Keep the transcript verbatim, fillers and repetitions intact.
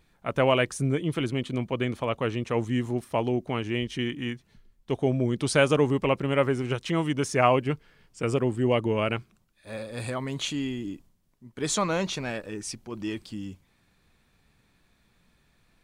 Até o Alex, infelizmente, não podendo falar com a gente ao vivo, falou com a gente e tocou muito. O César ouviu pela primeira vez, eu já tinha ouvido esse áudio, César ouviu agora. É, é realmente impressionante, né, esse poder que,